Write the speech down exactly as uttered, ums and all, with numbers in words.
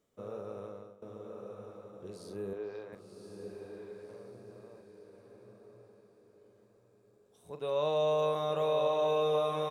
خدا را